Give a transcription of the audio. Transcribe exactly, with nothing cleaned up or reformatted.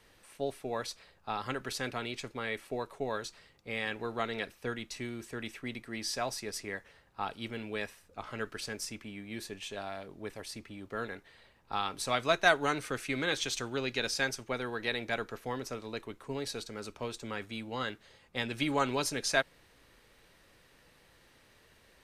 full force, uh, one hundred percent on each of my four cores, and we're running at thirty-two, thirty-three degrees Celsius here, uh, even with one hundred percent C P U usage uh, with our C P U burning. Um, so I've let that run for a few minutes just to really get a sense of whether we're getting better performance out of the liquid cooling system as opposed to my V one, and the V one wasn't accepted.